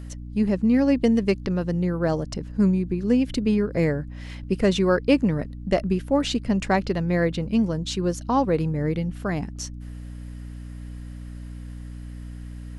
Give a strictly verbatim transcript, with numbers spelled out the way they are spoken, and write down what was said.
You have nearly been the victim of a near relative, whom you believe to be your heir, because you are ignorant that before she contracted a marriage in England, she was already married in France.